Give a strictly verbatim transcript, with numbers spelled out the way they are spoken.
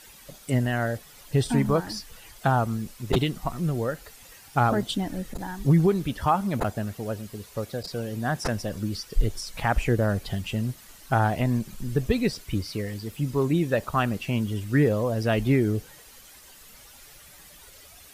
in our history uh-huh. books. Um, they didn't harm the work. Um, Fortunately for them. We wouldn't be talking about them if it wasn't for this protest. So in that sense, at least, it's captured our attention. Uh, and the biggest piece here is if you believe that climate change is real, as I do,